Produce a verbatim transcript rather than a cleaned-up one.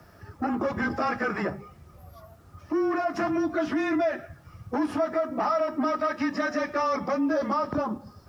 उनको गिरफ्तार कर दिया। पूरे जम्मू कश्मीर में उस वक्त भारत माता की जय जयकार, वंदे मातरम